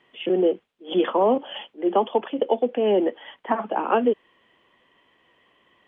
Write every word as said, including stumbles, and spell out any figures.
l'Iran, les entreprises européennes tardent à investir